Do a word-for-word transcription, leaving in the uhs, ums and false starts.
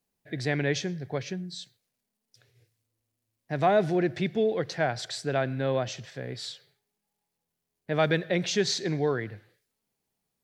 examination, the questions. Have I avoided people or tasks that I know I should face? Have I been anxious and worried?